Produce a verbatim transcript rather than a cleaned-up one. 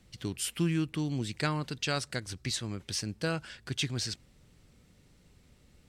от студиото, музикалната част, как записваме песента, качихме се